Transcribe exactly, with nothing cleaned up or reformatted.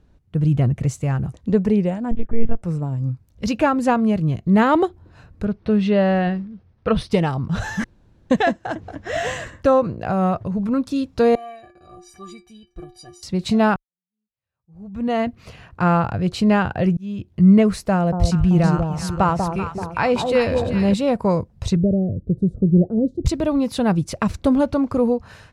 Dobrý den, Kristiáno. Dobrý den a děkuji za pozvání. Říkám záměrně nám, protože prostě nám. To uh, hubnutí, to je složitý proces. Většina hubne a většina lidí neustále přibírá zpátky. A ještě ne, že jako přibere to, co schodili, ale ještě přiberou něco navíc. A v tomhletom kruhu